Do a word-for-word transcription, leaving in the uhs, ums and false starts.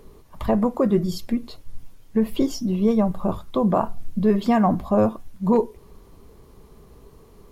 Après beaucoup de disputes, le fils du vieil empereur Toba devient l'empereur Go.